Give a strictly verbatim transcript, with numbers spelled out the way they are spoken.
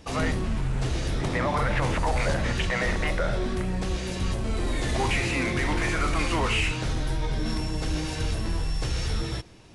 Не мога да се отскокне, ще ме изпита. Учи си, приготви се да танцуваш.